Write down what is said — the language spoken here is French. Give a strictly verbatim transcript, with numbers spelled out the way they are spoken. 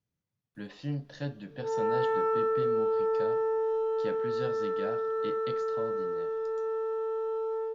Le film traite du personnage de Pepe Mujica qui à plusieurs égards est extraordinaire.